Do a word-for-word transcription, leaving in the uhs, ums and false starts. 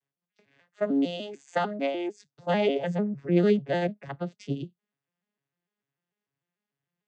For me, some days play is a really good cup of tea.